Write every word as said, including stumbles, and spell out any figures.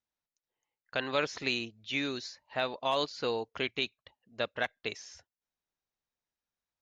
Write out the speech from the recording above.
Conversely, Jews have also critiqued the practice.